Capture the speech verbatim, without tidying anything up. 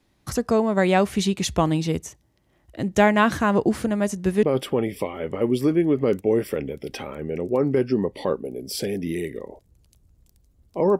achterkomen waar jouw fysieke spanning zit. En daarna gaan we oefenen met het bewust... About twenty-five, I was living with my boyfriend at the time in a one-bedroom apartment in San Diego. Our